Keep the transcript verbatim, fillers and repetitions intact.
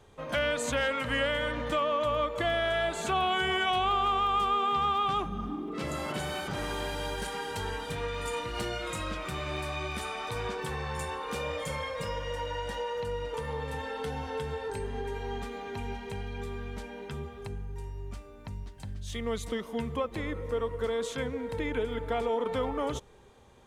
Es el viento que soy yo. Si no estoy junto a ti, pero crees sentir el calor de unos